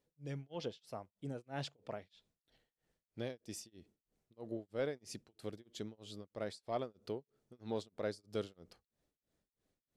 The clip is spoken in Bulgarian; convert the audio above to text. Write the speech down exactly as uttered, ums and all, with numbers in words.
не можеш сам и не знаеш какво правиш. Не, ти си много уверен и си потвърдил, че можеш да направиш свалянето, но не можеш да направиш задържането.